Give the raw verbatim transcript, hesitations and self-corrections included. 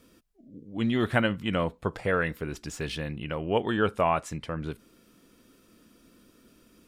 when you were kind of, you know, preparing for this decision, you know, what were your thoughts in terms of